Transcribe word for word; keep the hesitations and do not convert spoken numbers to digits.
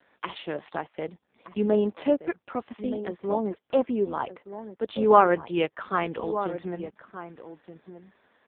Ashurst, I said. You may interpret prophecy as long as ever you like, but you are a dear, kind old gentleman.